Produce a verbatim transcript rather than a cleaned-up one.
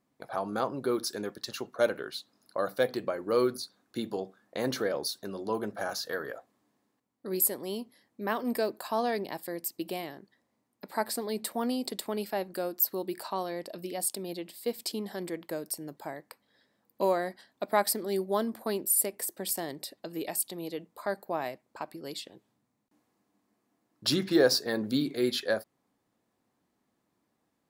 of how mountain goats and their potential predators are affected by roads, people, and trails in the Logan Pass area. Recently, mountain goat collaring efforts began. Approximately twenty to twenty-five goats will be collared of the estimated fifteen hundred goats in the park, or approximately one point six percent of the estimated park-wide population. G P S and V H F